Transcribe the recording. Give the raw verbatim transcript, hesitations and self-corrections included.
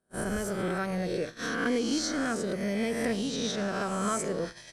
на заболівання на і, а не гірші наслідок, не найтрагічніший, напевно, наслідок